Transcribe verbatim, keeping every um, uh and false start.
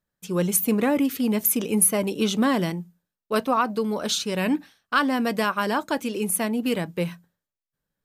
والاستمرار في نفس الإنسان إجمالاً، وتعد مؤشراً على مدى علاقة الإنسان بربه.